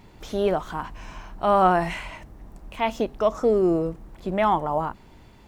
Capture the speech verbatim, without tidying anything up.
พี่เหรอคะเออแค่คิดก็คือคิดไม่ออกแล้วอะ